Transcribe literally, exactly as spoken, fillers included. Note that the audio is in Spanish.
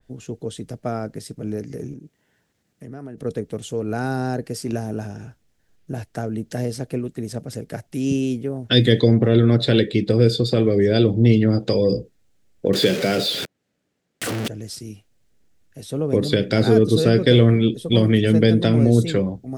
sus cositas para que si el, el, el- el mama, el protector solar, que si la, la- las tablitas esas que él utiliza para hacer castillo. Hay que comprarle unos chalequitos de esos salvavidas a los niños, a todos, por si acaso. Cónchale, sí. Eso lo Por venden si muy acaso, barato. tú Eso de sabes que los, protector, eso los como niños cerca inventan como de cinco, mucho. como